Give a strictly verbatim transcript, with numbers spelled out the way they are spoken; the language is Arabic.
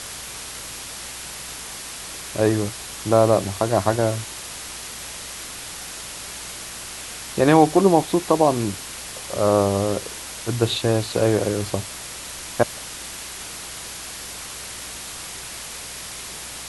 ايوه. لا لا، حاجة حاجة. يعني هو كله مبسوط طبعا. آه الدشاش، ايوه ايوه صح.